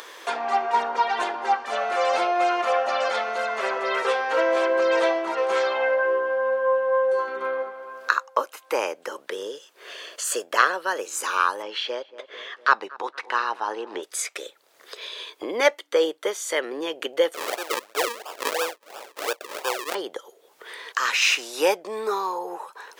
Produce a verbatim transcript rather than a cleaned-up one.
Té doby si dávali záležet, aby potkávali mycky. Neptejte se mě, kde jdou. Až jednou